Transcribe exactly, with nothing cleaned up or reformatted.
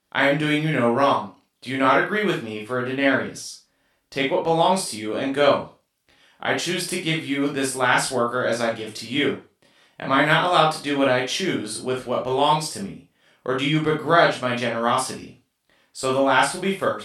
I am doing you no wrong. Do you not agree with me for a denarius? Take what belongs to you and go. I choose to give you this last worker as I give to you. Am I not allowed to do what I choose with what belongs to me? Or do you begrudge my generosity? So the last will be first,